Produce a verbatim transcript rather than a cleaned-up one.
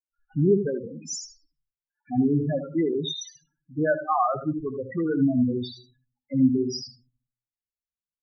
new presence. And we have this, there are before the plural numbers in this